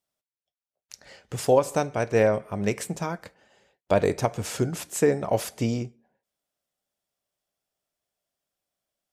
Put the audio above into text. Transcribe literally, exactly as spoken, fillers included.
bevor es dann bei der am nächsten Tag bei der Etappe fünfzehn auf die